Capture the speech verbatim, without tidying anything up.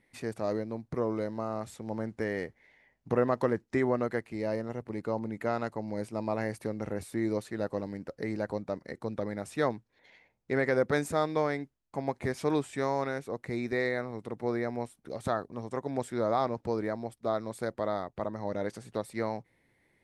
se estaba viendo un problema sumamente, un problema colectivo, ¿no? Que aquí hay en la República Dominicana, como es la mala gestión de residuos y la, economita- y la contam- eh, contaminación. Y me quedé pensando en como qué soluciones o qué ideas nosotros podríamos, o sea, nosotros como ciudadanos podríamos dar, no sé, para, para mejorar esta situación.